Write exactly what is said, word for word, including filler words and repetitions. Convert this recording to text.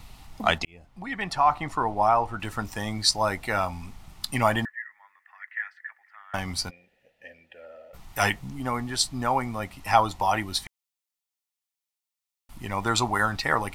idea. We've been talking for a while for different things. Like, um, you know, I interviewed him on the podcast a couple times, and and uh, I, you know, and just knowing like how his body was feeling. You know, there's a wear and tear. Like